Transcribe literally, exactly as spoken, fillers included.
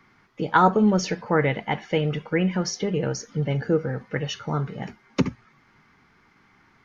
The album was recorded at famed Greenhouse Studios in Vancouver, British Columbia.